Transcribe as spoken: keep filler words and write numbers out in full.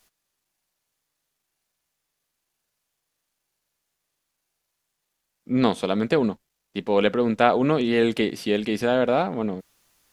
No, solamente uno. Tipo, le pregunta a uno y el que, si el que dice la verdad, bueno,